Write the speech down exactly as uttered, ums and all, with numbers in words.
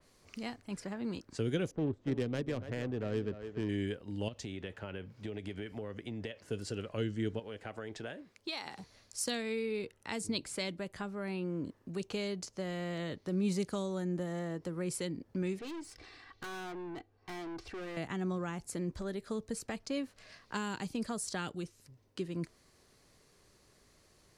Yeah, thanks for having me. So we've got a full studio. Maybe I'll hand it over to Lottie to kind of, do you want to give a bit more of an in-depth of the sort of overview of what we're covering today? Yeah. So as Nick said, we're covering Wicked, the the musical and the, the recent movies, um, and through an animal rights and political perspective. Uh, I think I'll start with giving